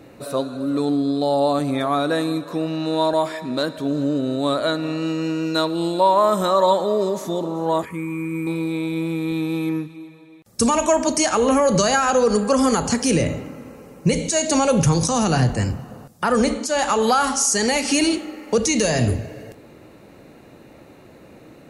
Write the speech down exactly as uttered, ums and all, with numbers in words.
فضل الله عليكم ورحمته وأن الله رؤوف رحيم তোমালোকৰ প্ৰতি আল্লাহৰ দয়া আৰু অনুগ্ৰহ নাথাকিলে নিশ্চয় তোমালোক ধ্বংস হলাহেঁতেন আৰু নিশ্চয় আল্লাহ স্নেহশীল অতি দয়ালু